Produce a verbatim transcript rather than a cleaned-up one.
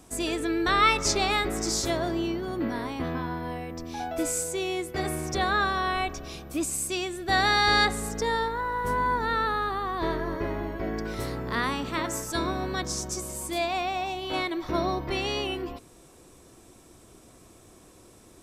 This is my chance to show you my heart. This is the start. This is the start. I have so much to say, and I'm hoping